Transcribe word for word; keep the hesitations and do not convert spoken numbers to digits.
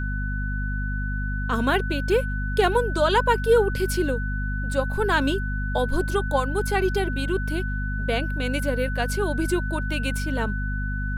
আমার পেটে কেমন দলা পাকিয়ে উঠেছিল যখন আমি অভদ্র কর্মচারীটার বিরুদ্ধে ব্যাঙ্ক ম্যানেজারের কাছে অভিযোগ করতে গেছিলাম।